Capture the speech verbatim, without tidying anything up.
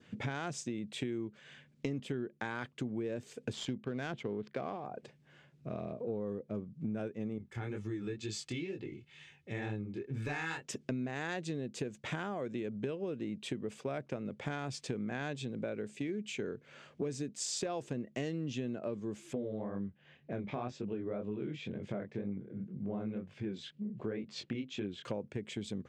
capacity to interact with a supernatural, with God. Uh, or of not any kind of religious deity. And that imaginative power, the ability to reflect on the past, to imagine a better future, was itself an engine of reform and possibly revolution. In fact, in one of his great speeches called Pictures and